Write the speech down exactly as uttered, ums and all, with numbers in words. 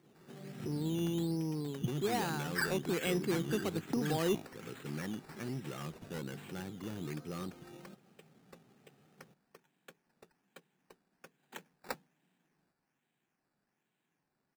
Ooh, yeah, okay, and uh, so for the two boys, of a cement and glass furnace slag grinding plant.